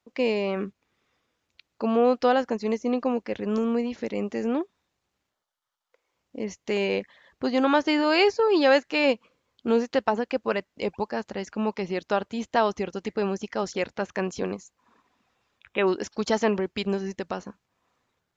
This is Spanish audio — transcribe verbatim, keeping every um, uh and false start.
que como todas las canciones tienen como que ritmos muy diferentes, ¿no? Este, pues yo nomás he ido eso y ya ves que no sé si te pasa que por e- épocas traes como que cierto artista o cierto tipo de música o ciertas canciones que u- escuchas en repeat, no sé si te pasa.